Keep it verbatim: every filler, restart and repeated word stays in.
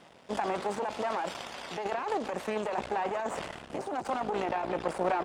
También pues de la pleamar, degrada el perfil de las playas y es una zona vulnerable por su gran